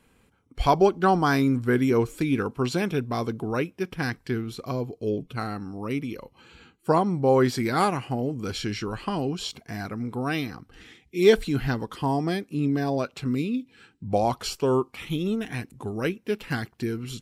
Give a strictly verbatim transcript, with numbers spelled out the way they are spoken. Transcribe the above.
public domain video theater presented by the great detectives of old-time radio. From Boise, Idaho, this is your host, Adam Graham. If you have a comment, email it to me, box thirteen at great detectives